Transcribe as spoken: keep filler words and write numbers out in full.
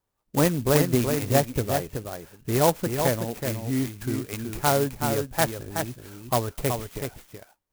When blending when is activated, activated, the alpha, the alpha channel, channel is used to encode the opacity of a texture. Of a texture.